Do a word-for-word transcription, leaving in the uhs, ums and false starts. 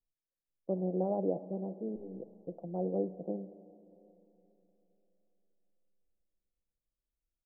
poner la variación así de como algo diferente.